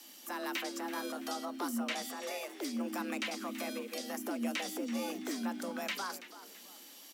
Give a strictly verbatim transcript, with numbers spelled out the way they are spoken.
A la fecha dando todo pa' sobresalir. Nunca me quejo que vivir de esto yo decidí. La tuve fácil.